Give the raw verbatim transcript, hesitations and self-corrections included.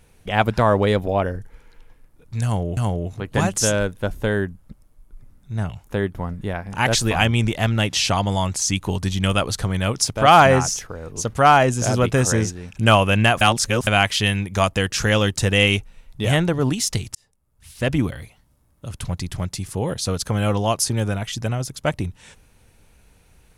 Avatar: Way of Water. No, no. Like the, what? the the third. No, third one. Yeah. Actually, I mean the M. Night Shyamalan sequel. Did you know that was coming out? Surprise! That's not true. Surprise! This That'd is what this crazy. is. No, the Netflix live action got their trailer today, yeah. and the release date, February of twenty twenty-four. So it's coming out a lot sooner than actually than I was expecting.